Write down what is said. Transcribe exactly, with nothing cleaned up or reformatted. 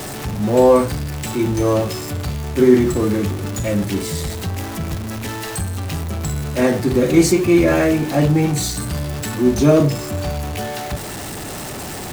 more in your pre-recorded entries. And to the A C K I admins, good job.